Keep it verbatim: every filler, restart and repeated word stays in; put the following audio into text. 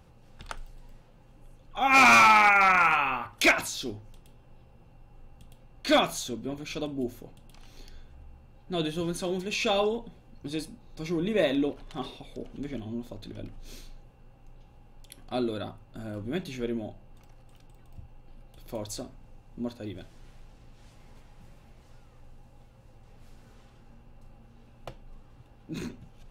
Ah! Cazzo! Cazzo, abbiamo flashato a buffo. No, adesso pensavo non flashavo, se facevo il livello. Ah, oh, oh, invece no, non ho fatto il livello. Allora, eh, ovviamente ci faremo per forza Morta Riven.